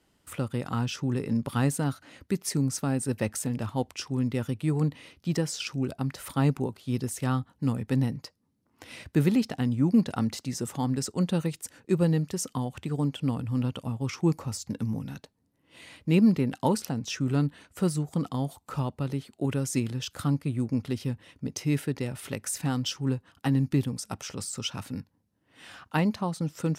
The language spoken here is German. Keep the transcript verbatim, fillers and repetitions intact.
Realschule in Breisach bzw. wechselnde Hauptschulen der Region, die das Schulamt Freiburg jedes Jahr neu benennt. Bewilligt ein Jugendamt diese Form des Unterrichts, übernimmt es auch die rund neunhundert Euro Schulkosten im Monat. Neben den Auslandsschülern versuchen auch körperlich oder seelisch kranke Jugendliche mit Hilfe der Flex-Fernschule einen Bildungsabschluss zu schaffen. eintausendfünfhundert